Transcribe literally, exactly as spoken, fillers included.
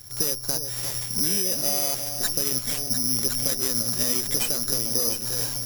И господин, господин Евтушенков был